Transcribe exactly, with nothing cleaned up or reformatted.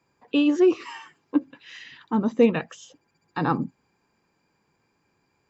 easy. I'm a phoenix, and I'm